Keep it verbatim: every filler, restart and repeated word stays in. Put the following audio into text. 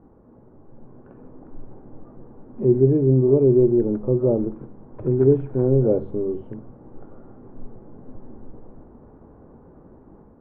elli bir bin dolar ödeyebilirim. Pazarlık. elli beş bin ne dersiniz olsun?